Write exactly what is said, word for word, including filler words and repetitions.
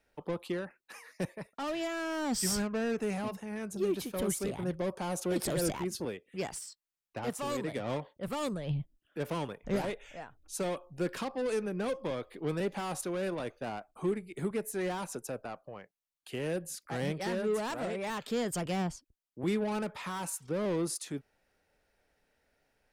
book here. Oh yes. Do you remember they held hands and you they just fell asleep sad. and they both passed away it's together so peacefully? Yes. That's if the only. way to go. If only. If only, yeah. right? Yeah. So the couple in the Notebook, when they passed away like that, who do, who gets the assets at that point? Kids, grandkids, uh, yeah, whoever. Right? Yeah, kids, I guess. We want to pass those to